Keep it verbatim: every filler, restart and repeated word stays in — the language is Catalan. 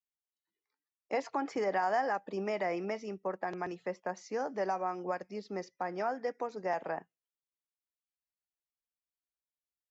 És considerada la primera i més important manifestació de l'avantguardisme espanyol de postguerra.